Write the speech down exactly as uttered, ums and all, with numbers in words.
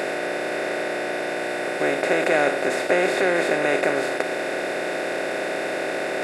We take out the spacers and make them